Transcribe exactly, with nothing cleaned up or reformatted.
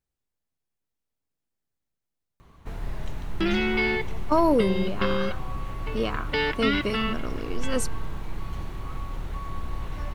Oh, yeah. Yeah, they're big Middle Ears. That's